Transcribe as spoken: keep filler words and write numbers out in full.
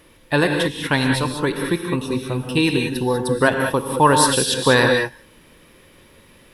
Electric trains operate frequently from Keighley towards Bradford Forrester Square.